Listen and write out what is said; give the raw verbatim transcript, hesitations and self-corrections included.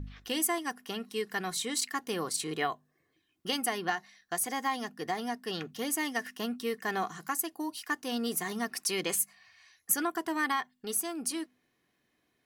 経済学研究科の修士課程を修了。現在は早稲田大学大学院経済学研究科の博士後期課程に在学中です。その傍らにせんじゅう